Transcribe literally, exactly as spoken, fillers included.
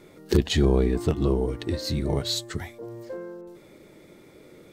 The joy of the Lord is your strength.